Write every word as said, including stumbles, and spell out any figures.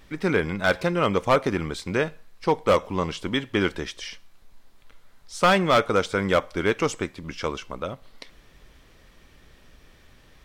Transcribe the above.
kalitelerinin erken dönemde fark edilmesinde çok daha kullanışlı bir belirteçtir. Sain ve arkadaşların yaptığı retrospektif bir çalışmada